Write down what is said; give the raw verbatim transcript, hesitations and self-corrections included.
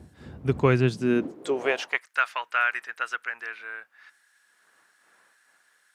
de coisas, de, de tu veres o que é que te está a faltar e tentares aprender